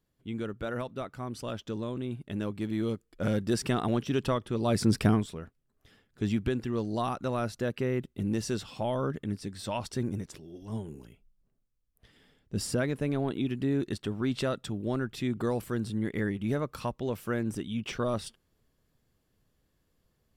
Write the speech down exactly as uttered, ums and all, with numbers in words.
You can go to betterhelp.com slash Delony, and they'll give you a, a discount. I want you to talk to a licensed counselor because you've been through a lot the last decade, and this is hard, and it's exhausting, and it's lonely. The second thing I want you to do is to reach out to one or two girlfriends in your area. Do you have a couple of friends that you trust